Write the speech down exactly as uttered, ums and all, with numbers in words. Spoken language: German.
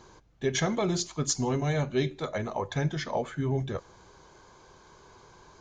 Der Cembalist Fritz Neumeyer regte eine authentische Aufführung der